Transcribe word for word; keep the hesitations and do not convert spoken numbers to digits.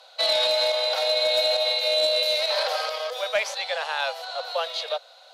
We're basically going to have a bunch of